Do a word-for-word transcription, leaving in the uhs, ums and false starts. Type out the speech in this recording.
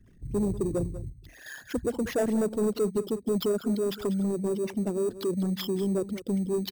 Өнөктөргөн. Шуплахым шаарына комитет бекетинен жайкын жайгашкан мына базасындагы өрттөрдүн кийин батыштын